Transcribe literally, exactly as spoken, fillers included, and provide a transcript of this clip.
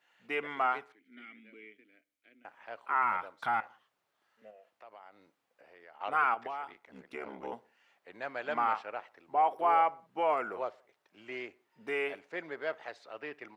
dị mma a ka na-agba nke mbụ ma gbakwa bọọlụ dị